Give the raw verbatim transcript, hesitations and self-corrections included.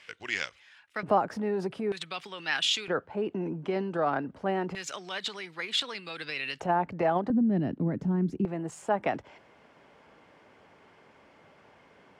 What do you have? From Fox News, accused Buffalo mass shooter Peyton Gendron planned his allegedly racially motivated attack down to the minute, or at times even the second.